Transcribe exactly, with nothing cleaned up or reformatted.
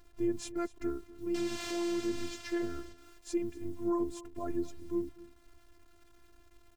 The inspector, leaning forward in his chair, seemed engrossed by his boot.